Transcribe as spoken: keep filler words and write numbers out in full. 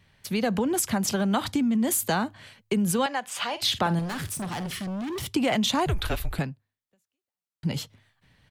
Weder Bundeskanzlerin noch die Minister in so einer Zeitspanne nachts noch eine vernünftige Entscheidung treffen können. Nicht.